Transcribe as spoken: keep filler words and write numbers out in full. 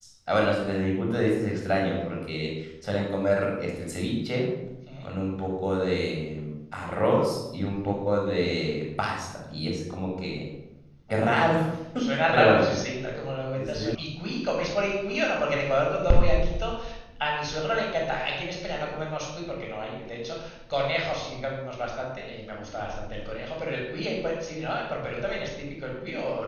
Ah, bueno, desde mi punto de vista es extraño porque suelen comer este, el ceviche Ujú. con un poco de arroz y un poco de pasta. Y es como que, qué raro. Suena Pero raro, sí, bueno, sí, tal como lo sí, cuentas. sí. ¿Y cuy? ¿Coméis por ahí cuy o no? Porque en Ecuador cuando voy a Quito, a mi suegro le encanta. Aquí en España no comemos cuy porque no hay. De hecho, conejos sí comemos bastante y me gusta bastante el conejo, pero el cuy, sí, ¿no? Por Perú también es típico el cuy o